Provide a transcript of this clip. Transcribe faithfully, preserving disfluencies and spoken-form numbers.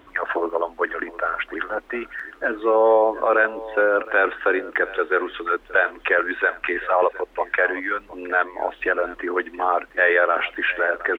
a forgalom bonyolítást illeti. Ez a, a rendszer terv szerint kétezer-huszonötben kell üzemkész állapotban kerüljön, nem azt jelenti, hogy már eljárást is lehet kezdeni